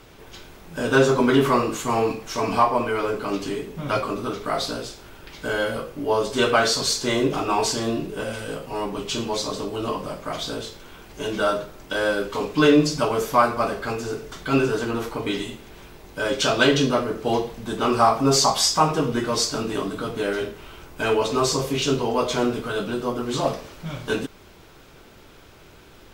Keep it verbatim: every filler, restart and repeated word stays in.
Uh, there's a committee from from from Harper, Maryland County mm. that conducted the process. Uh, was thereby sustained, announcing uh, Honorable Chimbos as the winner of that process, and that uh, complaints that were filed by the County Executive Committee uh, challenging that report did not have no substantive legal standing or legal bearing, and was not sufficient to overturn the credibility of the result. Mm. And